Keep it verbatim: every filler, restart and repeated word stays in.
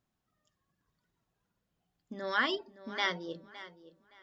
No hay nadie.